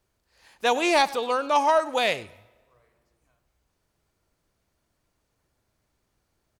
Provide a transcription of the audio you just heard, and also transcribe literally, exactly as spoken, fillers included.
that we have to learn the hard way.